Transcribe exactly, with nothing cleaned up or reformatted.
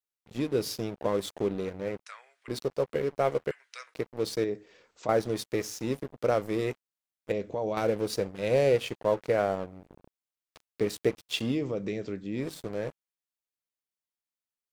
assim qual escolher, né? Então, por isso que eu estava perguntando o que que você faz no específico para ver é, qual área você mexe, qual que é a perspectiva dentro disso, né?